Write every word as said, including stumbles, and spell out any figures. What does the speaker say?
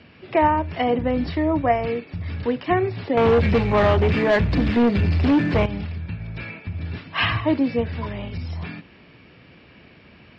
Pick up adventure waits. We can save the world if you are too busy sleeping. I deserve a raise.